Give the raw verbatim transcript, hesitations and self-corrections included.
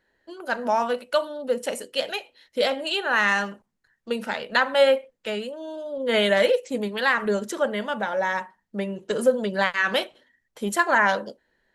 gắn bó với cái công việc chạy sự kiện ấy, thì em nghĩ là mình phải đam mê cái nghề đấy thì mình mới làm được, chứ còn nếu mà bảo là mình tự dưng mình làm ấy thì chắc là